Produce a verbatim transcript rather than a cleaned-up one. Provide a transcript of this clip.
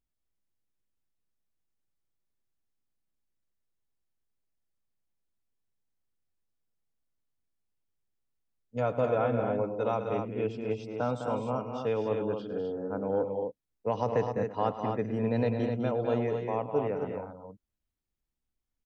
Ya tabii aynen olabilir abi, belli bir yaşı geçtikten sonra şey olabilir, e, hani o rahat etme, tatilde dinlenebilme olayı vardır ya hani o.